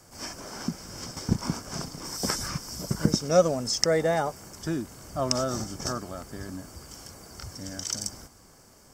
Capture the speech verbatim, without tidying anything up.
There's another one straight out. Two. Oh no, that one's a turtle out there, isn't it? Yeah, I think.